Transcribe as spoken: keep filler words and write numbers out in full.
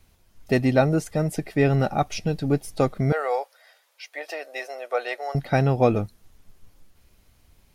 Der die Landesgrenze querende Abschnitt Wittstock–Mirrow spielte in diesen Überlegungen keine Rolle.